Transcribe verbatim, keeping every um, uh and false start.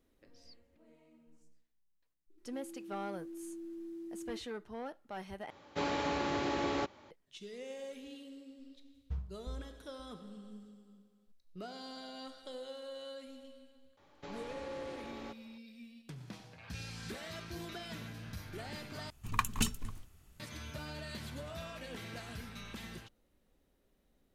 Domestic violence. A special report by Heather. Change gonna come my way. Black woman, black light, but it's water light.